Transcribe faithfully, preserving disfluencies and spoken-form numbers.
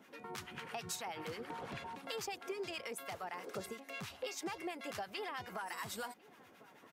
egy sellő és egy tündér összebarátkozik, és megmentik a világ varázslat.